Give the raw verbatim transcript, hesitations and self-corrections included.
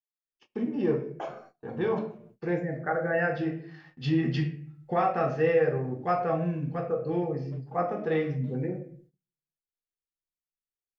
Primeiro, entendeu? Por exemplo, o cara ganhar de, de, de quatro a zero, quatro a um, quatro a dois, quatro a três, entendeu?